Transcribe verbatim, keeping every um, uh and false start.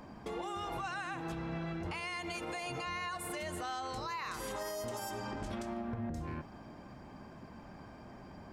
Anything else is a laugh.